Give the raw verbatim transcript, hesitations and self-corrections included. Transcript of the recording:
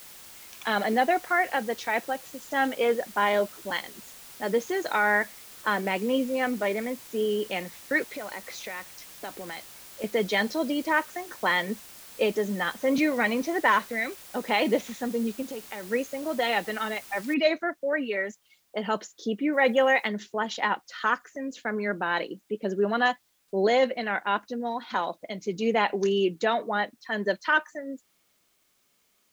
Um, another part of the triplex system is BioCleanse. Now this is our uh, magnesium, vitamin C, and fruit peel extract supplement. It's a gentle detox and cleanse. It does not send you running to the bathroom, okay? This is something you can take every single day. I've been on it every day for four years. It helps keep you regular and flush out toxins from your body because we wanna live in our optimal health. And to do that, we don't want tons of toxins